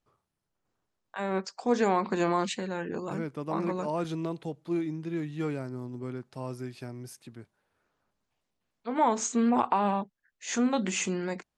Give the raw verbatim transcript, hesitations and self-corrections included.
Evet, kocaman kocaman şeyler yiyorlar Evet, adam direkt margalar. ağacından topluyor, indiriyor, yiyor yani onu böyle tazeyken mis gibi. Ama aslında aa, şunu da düşünmek